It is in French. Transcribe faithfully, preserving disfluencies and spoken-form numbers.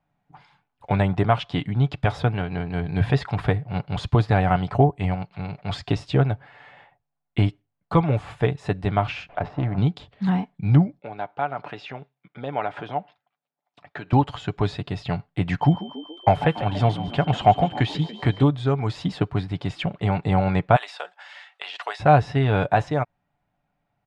on a une démarche qui est unique, personne ne, ne, ne fait ce qu'on fait. On, on se pose derrière un micro et on, on, on se questionne. Et comme on fait cette démarche assez unique, ouais. nous, on n'a pas l'impression, même en la faisant, que d'autres se posent ces questions. Et du coup, en fait, en lisant ce bouquin, on se rend compte que si, que d'autres hommes aussi se posent des questions et on et on n'est pas les seuls. Et j'ai trouvé ça assez, euh, assez